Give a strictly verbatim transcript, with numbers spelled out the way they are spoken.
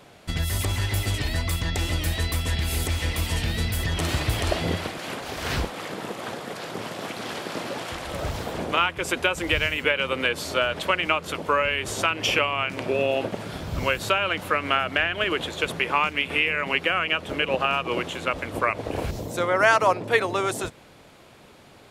Marcus, it doesn't get any better than this. Uh, twenty knots of breeze, sunshine, warm, and we're sailing from uh, Manly, which is just behind me here, and we're going up to Middle Harbour, which is up in front. So we're out on Peter Lewis's